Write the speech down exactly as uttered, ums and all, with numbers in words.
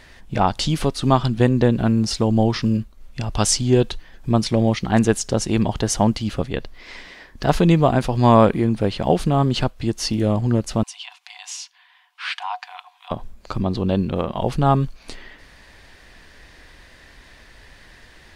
ja, tiefer zu machen, wenn denn ein Slow Motion ja, passiert, wenn man Slow Motion einsetzt, dass eben auch der Sound tiefer wird. Dafür nehmen wir einfach mal irgendwelche Aufnahmen. Ich habe jetzt hier hundertzwanzig F P S starke, ja, kann man so nennen, äh, Aufnahmen.